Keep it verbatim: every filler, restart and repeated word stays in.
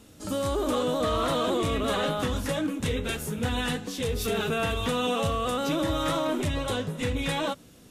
بسمة شفافه جواهر الدنيا